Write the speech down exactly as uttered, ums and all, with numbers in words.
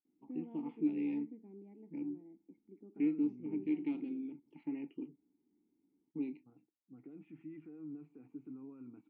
هتبقى طبعا أحلى تكون أيام. عرفت cambiar las بجد. cámaras, explicó يا ريت بس Carlos الواحد يرجع literalmente. للامتحانات والواجب. ما ما كانش فيه فاهم نفس احساس اللي هو المسؤوليه